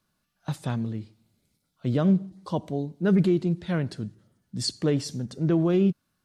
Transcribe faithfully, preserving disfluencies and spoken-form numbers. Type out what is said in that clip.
A family, a young couple navigating parenthood, displacement, and the way